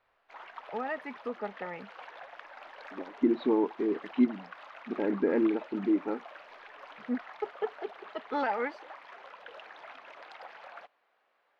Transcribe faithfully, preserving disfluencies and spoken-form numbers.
وانا تيك توكر كمان. ده اكيد اسمه إيه، اكيد بتاع البقال اللي تحت البيت، ها؟ لا مش